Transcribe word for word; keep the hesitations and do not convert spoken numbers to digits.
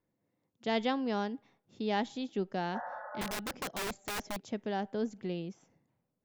Jajangmyeon Hiyashi Chuka and Barbecued Oysters with Chipotle Glaze